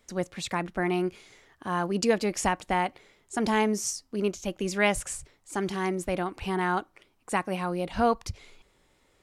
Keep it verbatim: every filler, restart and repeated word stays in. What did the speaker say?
with prescribed burning. Uh, we do have to accept that sometimes we need to take these risks. Sometimes they don't pan out exactly how we had hoped.